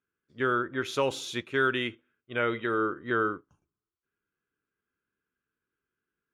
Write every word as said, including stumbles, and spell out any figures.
your your Social Security, you know, your your